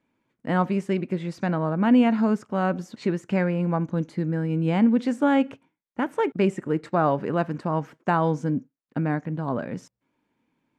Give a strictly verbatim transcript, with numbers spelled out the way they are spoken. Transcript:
And obviously, because she spent a lot of money at host clubs, she was carrying one point two million yen, which is like, that's like basically twelve, eleven, twelve thousand American dollars.